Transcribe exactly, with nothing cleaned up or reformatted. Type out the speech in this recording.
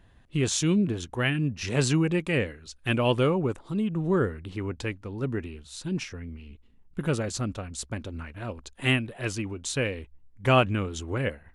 He assumed his grand Jesuitic airs, and although with honeyed word he would take the liberty of censuring me, because I sometimes spent a night out, and, as he would say, God knows where,